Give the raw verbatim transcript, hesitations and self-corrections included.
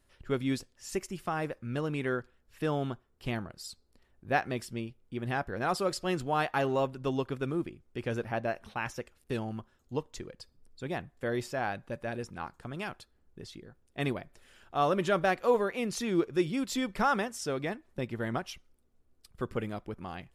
to have used sixty-five millimeter film cameras. That makes me even happier. And that also explains why I loved the look of the movie, because it had that classic film look to it. So again, very sad that that is not coming out this year. Anyway, uh, let me jump back over into the YouTube comments. So again, thank you very much for putting up with my